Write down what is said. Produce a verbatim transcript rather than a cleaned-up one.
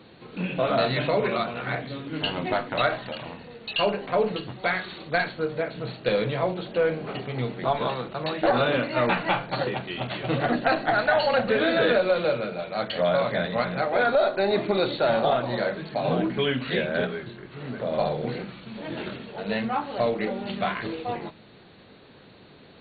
And you hold it like that. Right? Hold it, hold the back, that's the that's the stern, you hold the stern between your feet. I'm not I'm not I don't want to do it. No, no, no, no, no. Okay, right, okay. Right, that way. Yeah, look, then you pull a sail on, you go fold. Yeah. Fold. And then hold it back.